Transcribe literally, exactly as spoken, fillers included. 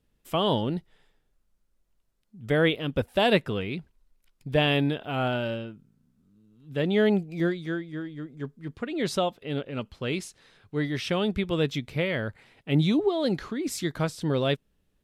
phone very empathetically, then uh, then you're in you're you're you're you're you're putting yourself in a, in a place where you're showing people that you care, and you will increase your customer life.